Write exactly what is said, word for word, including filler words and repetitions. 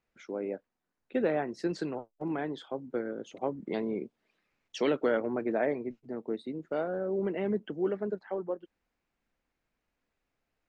شويه كده يعني، سنس ان هم يعني صحاب صحاب يعني. مش هقول لك هم جدعان جدا وكويسين، ف ومن ايام الطفوله، فانت بتحاول برضو